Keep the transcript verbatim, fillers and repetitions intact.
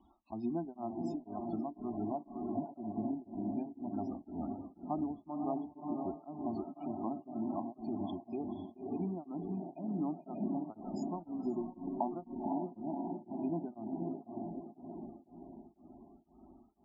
Hazine garantisi yaptırmak projeler büyük bir gelir ülke ne kazandırıyor? Hani Osman Gazi en fazla üç yıl sonra kendini amorti edecekti. Dünyanın en yoğun trafiğinden kaynaklı İstanbul yolu Avrasya Yolu'na hazine garantisi